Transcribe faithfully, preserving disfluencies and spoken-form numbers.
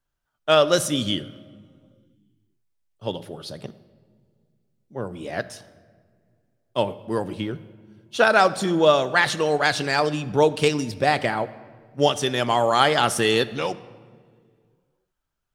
Uh, let's see here. Hold on for a second. Where are we at? Oh, we're over here. Shout out to uh, Rational Rationality. Broke Kaylee's back out. Once in M R I, I said, nope.